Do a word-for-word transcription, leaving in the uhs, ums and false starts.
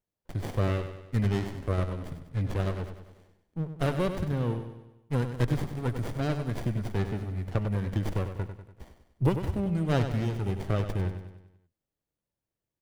to solve innovation problems in Java. I'd love to know, you know, I just like to smile on the students' faces when you come in there and do stuff, but what cool new ideas are they trying to